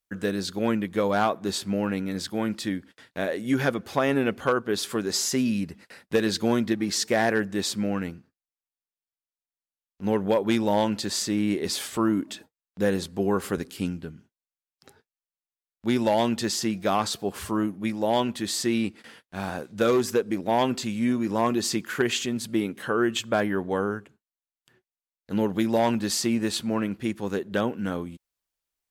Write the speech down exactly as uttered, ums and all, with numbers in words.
that is going to go out this morning and is going to, uh, you have a plan and a purpose for the seed that is going to be scattered this morning. Lord, what we long to see is fruit that is bore for the kingdom. We long to see gospel fruit. We long to see uh, those that belong to you. We long to see Christians be encouraged by your word. And Lord, we long to see this morning people that don't know you